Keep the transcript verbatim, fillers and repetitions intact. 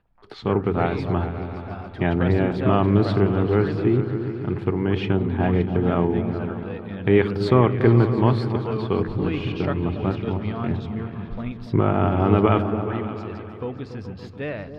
اختصار بتاع اسمها، يعني هي اسمها مصر University Information حاجة كده، أو هي اختصار كلمة ماست، اختصار مش ما اسمهاش ماست يعني. ما أنا بقى